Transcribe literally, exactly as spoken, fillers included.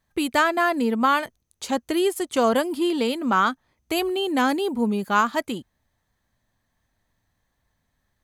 પિતાના નિર્માણ છત્રીસ ચૌરંઘી લેનમાં તેમની નાની ભૂમિકા હતી.